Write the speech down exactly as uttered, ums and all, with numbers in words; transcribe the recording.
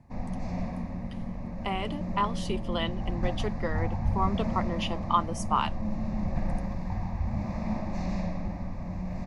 Ed, Al Schieffelin, and Richard Gerd formed a partnership on the spot.